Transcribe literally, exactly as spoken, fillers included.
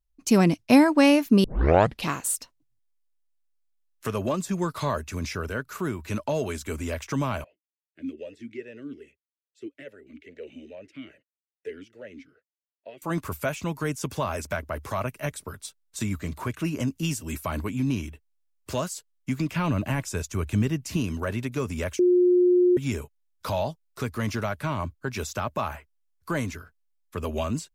to an Airwave Media Podcast. For the ones who work hard to ensure their crew can always go the extra mile, and the ones who get in early so everyone can go home on time, there's Grainger, offering professional-grade supplies backed by product experts so you can quickly and easily find what you need. Plus, you can count on access to a committed team ready to go the extra for you. Call, click Grainger dot com, or just stop by. Grainger, for the ones